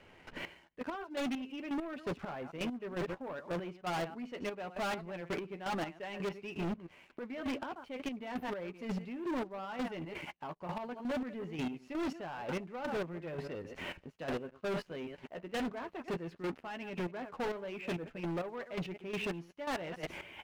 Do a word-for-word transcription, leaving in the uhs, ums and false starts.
The cause may be even more surprising. The report, released by recent Nobel Prize winner for economics Angus Deaton, revealed the uptick in death rates is due to a rise in alcoholic liver disease, suicide, and drug overdoses. The study looked closely at the demographics of this group, finding a direct correlation between lower education status